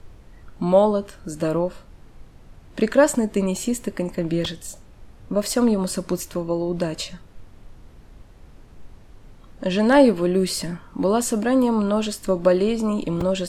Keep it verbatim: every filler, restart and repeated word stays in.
Молод, здоров. Прекрасный теннисист и конькобежец. Во всем ему сопутствовала удача. Жена его, Люся, была собранием множества болезней и множества